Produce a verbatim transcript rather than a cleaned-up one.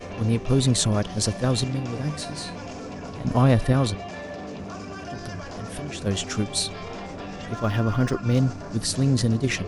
when the opposing side has a thousand men with axes, and I a thousand. Hunt them and finish those troops. If I have a hundred men with slings in addition,